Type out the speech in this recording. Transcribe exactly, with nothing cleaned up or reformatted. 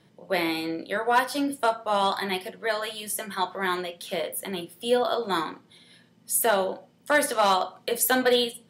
when you're watching football and I could really use some help around the kids and I feel alone. So first of all, if somebody's